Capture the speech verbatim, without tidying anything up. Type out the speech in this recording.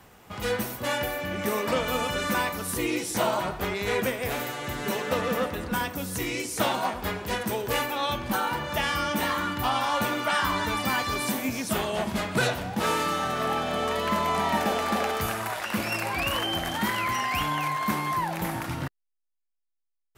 Your love is like a seesaw, baby. Your love is like a seesaw. It's going up, up, down, down, all around. It's like a seesaw.